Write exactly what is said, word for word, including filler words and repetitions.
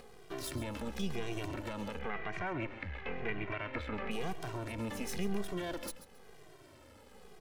sembilan puluh tiga yang bergambar kelapa sawit, dan lima ratus rupiah tahun emisi seribu sembilan ratus